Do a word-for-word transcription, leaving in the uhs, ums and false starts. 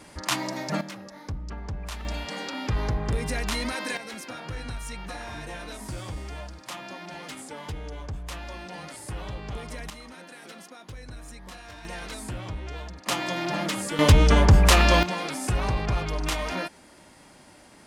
Быть одним отрядом с папой навсегда рядом. Быть одним отрядом с папой навсегда рядом.